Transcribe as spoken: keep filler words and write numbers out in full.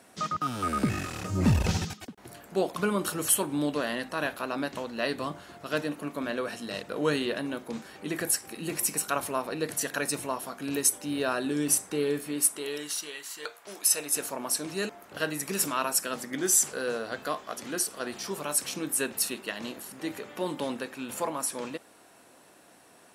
بون قبل ما ندخلوا في صلب الموضوع يعني الطريقه لا ميثود اللعيبه غادي نقول لكم على واحد اللعبه، وهي انكم الا كت الا كنتي كتقرا في لافاك الا كنتي قريتي في لافاك ليستيا لو ستي في ستي سي سي او ساليتي الفورماسيون ديال غادي تجلس مع راسك، غادي تجلس آه هكا غتجلس غادي تشوف راسك شنو تزاد فيك يعني في ديك بوندون داك الفورماسيون اللي